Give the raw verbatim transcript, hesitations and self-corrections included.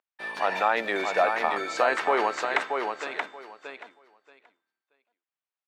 on nine news dot com. Science Boy, one second. Science Boy, one second. Thank you.